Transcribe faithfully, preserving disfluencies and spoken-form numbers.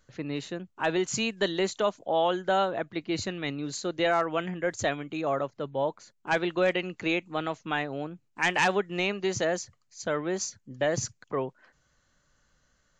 definition. I will see the list of all the application menus. So there are one hundred seventy out of the box. I will go ahead and create one of my own, and I would name this as Service Desk Pro.